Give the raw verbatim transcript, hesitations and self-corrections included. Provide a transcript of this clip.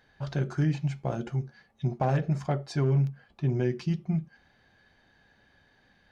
nach der Kirchenspaltung in beiden Fraktionen, den Melkiten